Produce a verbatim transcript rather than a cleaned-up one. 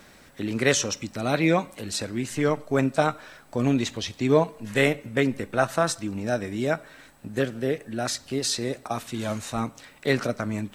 el ingreso hospitalario, el servicio cuenta con un dispositivo de veinte plazas de unidad de día, desde las que se afianza el tratamiento